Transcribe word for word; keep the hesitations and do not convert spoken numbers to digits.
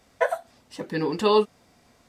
Ich habe hier eine Unterhose.